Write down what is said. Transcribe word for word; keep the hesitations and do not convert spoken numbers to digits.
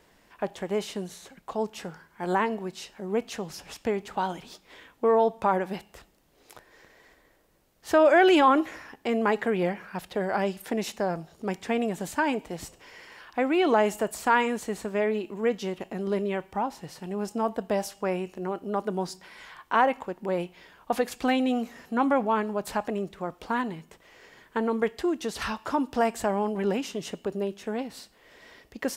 our traditions, our culture, our language, our rituals, our spirituality. We're all part of it. So early on in my career, after I finished uh, my training as a scientist, I realized that science is a very rigid and linear process, and it was not the best way, the not, not the most adequate way of explaining, number one, what's happening to our planet, and number two, just how complex our own relationship with nature is. Because